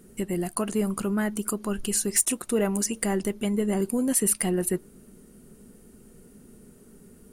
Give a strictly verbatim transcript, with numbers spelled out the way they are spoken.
del acordeón cromático porque su estructura musical depende de algunas escalas de